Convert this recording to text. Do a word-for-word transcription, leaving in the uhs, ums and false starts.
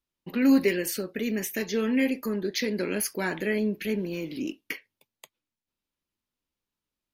Conclude la sua prima stagione riconducendo la squadra in Premier League.